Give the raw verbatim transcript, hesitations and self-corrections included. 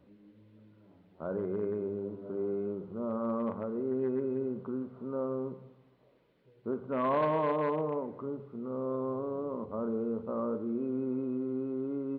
Hare Krishna, Hare Krishna, Krishna Krishna, Hare Hare,